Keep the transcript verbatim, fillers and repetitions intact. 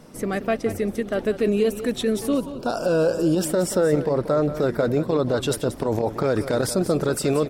Se mai face simțit atât în est cât și în sud. Da, este însă important ca dincolo de aceste provocări care sunt întreținute